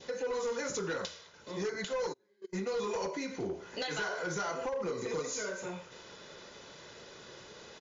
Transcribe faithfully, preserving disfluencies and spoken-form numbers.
Follows on Instagram. Mm. Here we go. He knows a lot of people. No, is that is that a problem? Because